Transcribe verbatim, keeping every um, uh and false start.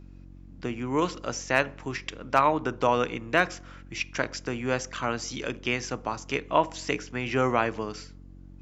The euro's ascent pushed down the dollar index, which tracks the U S currency against a basket of six major rivals.